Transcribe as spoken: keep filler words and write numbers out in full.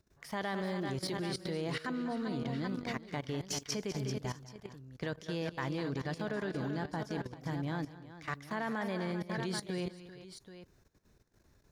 사람은 예수 그리스도의 한 몸을 이루는 각각의 지체들입니다. 그렇기에 만일 우리가 서로를 용납하지 못하면 각 사람 안에는 그리스도의